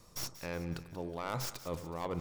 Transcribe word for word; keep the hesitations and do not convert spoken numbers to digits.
and the last of Robin